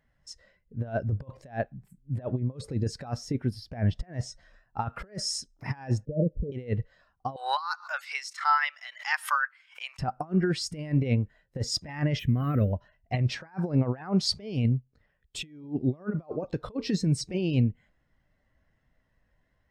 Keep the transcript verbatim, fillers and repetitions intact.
the the book that that we mostly discuss, Secrets of Spanish Tennis, uh, Chris has dedicated a lot of his time and effort into understanding the Spanish model and traveling around Spain to learn about what the coaches in Spain